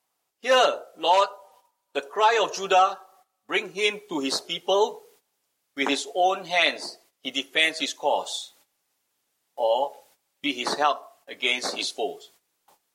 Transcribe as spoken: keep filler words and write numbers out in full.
Hear, Lord, the cry of Judah, bring him to his people. With his own hands he defends his cause, or be his help against his foes.